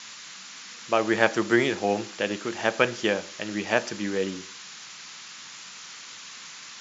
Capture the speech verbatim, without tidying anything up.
But we have to bring it home that it could happen here, and we have to be ready.